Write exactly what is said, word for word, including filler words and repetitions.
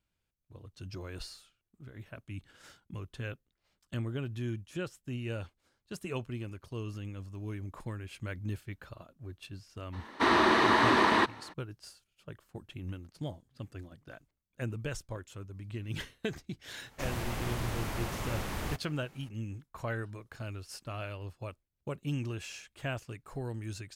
well, it's a joyous, very happy motet. And we're going to do just the uh, just the opening and the closing of the William Cornish Magnificat, which is um, a piece, but it's like fourteen minutes long, something like that. And the best parts are the beginning and the, and the it's, uh, it's from that Eton choir book kind of style of what, what English Catholic choral music